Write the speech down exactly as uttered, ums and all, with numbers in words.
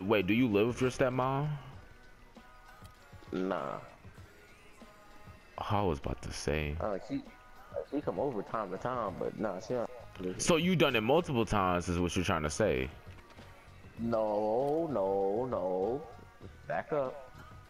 Wait, do you live with your stepmom? Nah. I was about to say. Uh, she, she come over time to time, but nah, she don't. So you done it multiple times, is what you're trying to say? No, no, no. Back up.